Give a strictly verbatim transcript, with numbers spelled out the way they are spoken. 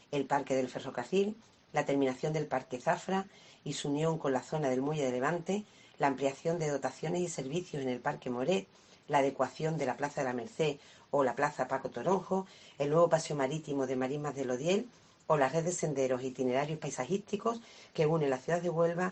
el Parque del Ferrocarril, la terminación del Parque Zafra y su unión con la zona del Muelle de Levante, la ampliación de dotaciones y servicios en el Parque Moret, la adecuación de la Plaza de la Merced o la Plaza Paco Toronjo, el nuevo paseo marítimo de Marismas del Odiel o la red de senderos itinerarios paisajísticos que une la ciudad de Huelva